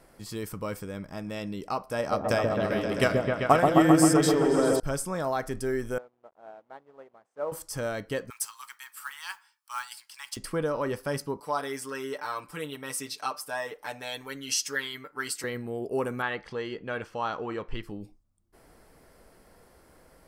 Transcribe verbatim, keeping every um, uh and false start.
to do for both of them, and then you update, update, and you're ready to go. I don't use social alerts personally. I like to do them uh, manually myself to get them to look a bit prettier, but you can connect your Twitter or your Facebook quite easily, um, put in your message, update, and then when you stream, Restream will automatically notify all your people.